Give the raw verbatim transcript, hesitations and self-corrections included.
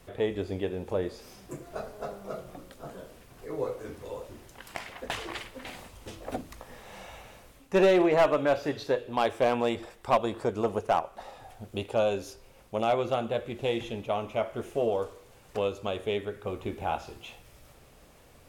page doesn't get in place. It wasn't important. Today we have a message that my family probably could live without, because when I was on deputation, John chapter four was my favorite go-to passage.